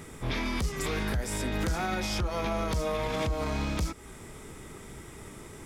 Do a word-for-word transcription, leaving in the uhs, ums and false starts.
Твой кастинг прошел.